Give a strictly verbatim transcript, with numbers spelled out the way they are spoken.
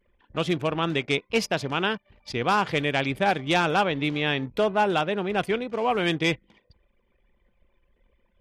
Nos informan de que esta semana se va a generalizar ya la vendimia en toda la denominación y probablemente